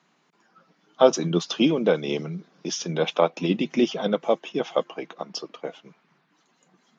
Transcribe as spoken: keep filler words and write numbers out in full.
Als Industrieunternehmen ist in der Stadt lediglich eine Papierfabrik anzutreffen.